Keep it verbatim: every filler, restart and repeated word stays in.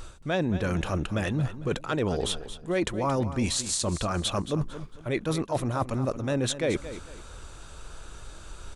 Men don't hunt men, but animals. Great wild beasts sometimes hunt them, and it doesn't often happen that the men escape.